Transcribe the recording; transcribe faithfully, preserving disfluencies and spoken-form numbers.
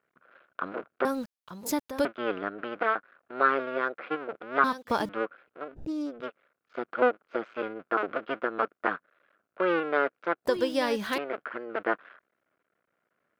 ꯑꯃꯨꯛꯇꯪ ꯆꯠꯄꯒꯤ ꯂꯝꯕꯤꯗ ꯃꯥꯏꯜ ꯌꯥꯡꯈꯩꯃꯨꯛ ꯂꯥꯞꯄ ꯑꯗꯨ ꯅꯨꯡꯇꯤꯒꯤ ꯆꯠꯊꯣꯛ ꯆꯠꯁꯤꯟ ꯇꯧꯕꯒꯤꯗꯃꯛꯇ ꯀꯨꯏꯅ ꯆꯠꯇꯕ ꯌꯥꯏ ꯍꯥꯏꯅ ꯈꯟꯕꯗ